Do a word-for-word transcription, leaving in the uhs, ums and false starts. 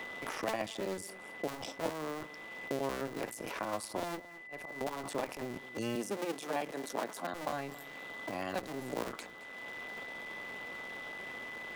crashes or horror or, let's say, household. If I want to, I can easily drag them to our timeline and it will work.